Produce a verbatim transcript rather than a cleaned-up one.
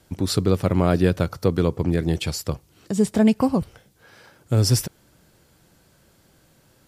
působil v armádě, tak to bylo poměrně často. Ze strany koho? Ze strany